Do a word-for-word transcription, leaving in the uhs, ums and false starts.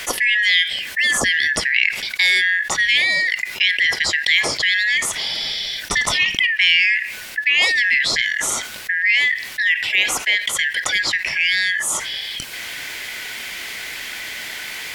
from their random interview, and today in this special place journalists to talk about real emotions, real prospects and potential careers.